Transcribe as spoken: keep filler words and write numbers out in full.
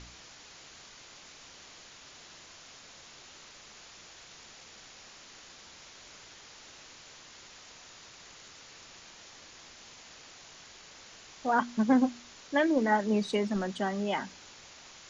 哇，那你呢？你学什么专业啊？